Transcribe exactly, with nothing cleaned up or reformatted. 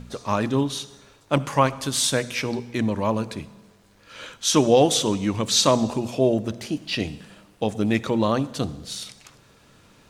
to idols and practice sexual immorality. So also you have some who hold the teaching of the Nicolaitans.